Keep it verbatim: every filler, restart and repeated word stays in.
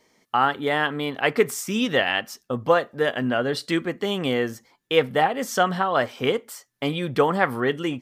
Uh, yeah, I mean, I could see that, but the another stupid thing is if that is somehow a hit and you don't have Ridley